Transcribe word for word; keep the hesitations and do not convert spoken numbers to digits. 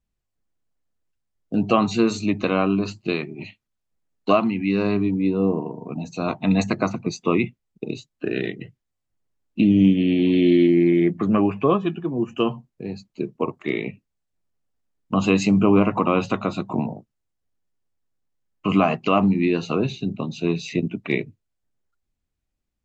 Entonces, literal, este, toda mi vida he vivido en esta, en esta casa que estoy, este, y pues me gustó, siento que me gustó, este, porque, no sé, siempre voy a recordar esta casa como, pues la de toda mi vida, ¿sabes? Entonces, siento que,